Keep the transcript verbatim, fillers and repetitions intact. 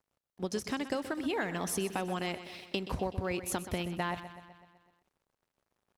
we'll just kind of go from here, and I'll see if I want to incorporate something that